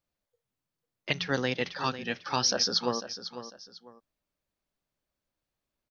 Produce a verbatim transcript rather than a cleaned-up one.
Interrelated cognitive processes were